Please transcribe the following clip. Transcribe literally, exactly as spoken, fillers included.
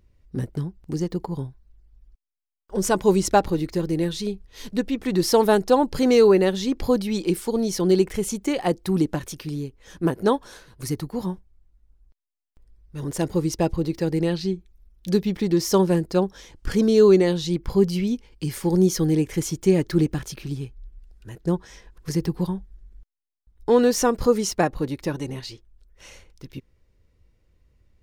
Maintenant, vous êtes au courant. On ne s'improvise pas producteur d'énergie. Depuis plus de cent vingt ans, Priméo Énergie produit et fournit son électricité à tous les particuliers. Maintenant, vous êtes au courant. Mais on ne s'improvise pas producteur d'énergie. Depuis plus de cent vingt ans, Priméo Énergie produit et fournit son électricité à tous les particuliers. Maintenant, vous êtes au courant. On ne s'improvise pas producteur d'énergie. Depuis